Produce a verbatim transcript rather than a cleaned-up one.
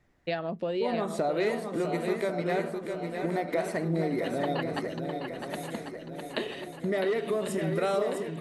digamos, podía. Vos no sabés lo que fue caminar una casa y media, nada más. Me había concentrado